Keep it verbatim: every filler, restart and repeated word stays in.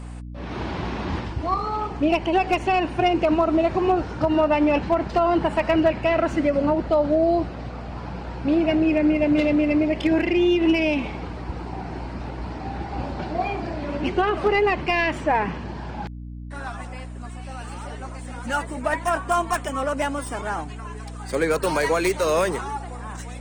Mira, ¿qué es lo que hace al frente, amor? Mira cómo, cómo dañó el portón, está sacando el carro, se llevó un autobús. Mira, mira, mira, mira, mira, mira, qué horrible. Estaba fuera de la casa. Nos tumbó el portón para que no lo habíamos cerrado. Eso lo iba a tumbar igualito, doña.